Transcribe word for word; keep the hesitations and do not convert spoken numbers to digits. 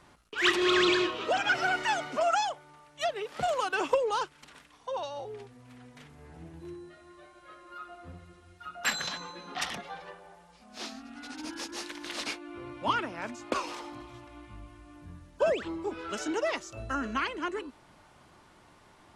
What am I gonna do, Pluto? You need Moolah the hula. Oh. Want ads? Ooh, ooh, listen to this. Earn nine hundred